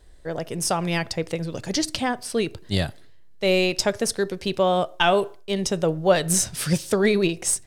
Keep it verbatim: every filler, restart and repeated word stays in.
or like insomniac type things were like, I just can't sleep. Yeah. They took this group of people out into the woods for three weeks